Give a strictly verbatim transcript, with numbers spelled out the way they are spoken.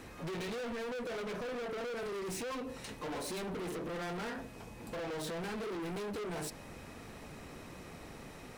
Bienvenidos nuevamente a Lo Mejor de la Palabra de la Televisión. Como siempre, este programa promocionando el movimiento nacional.